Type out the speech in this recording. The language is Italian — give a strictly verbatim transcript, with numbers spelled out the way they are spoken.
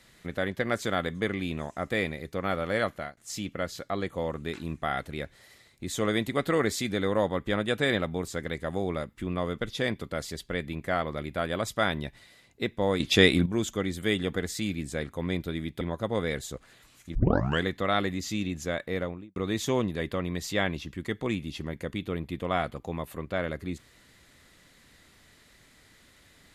Monetario internazionale, Berlino, Atene è tornata alla realtà, Tsipras alle corde in patria. Il Sole ventiquattro Ore, sì dell'Europa al piano di Atene, la borsa greca vola più nove per cento, tassi e spread in calo dall'Italia alla Spagna, e poi c'è il brusco risveglio per Siriza, il commento di Vittorio Capoverso. Il programma elettorale di Siriza era un libro dei sogni, dai toni messianici più che politici, ma il capitolo intitolato Come affrontare la crisi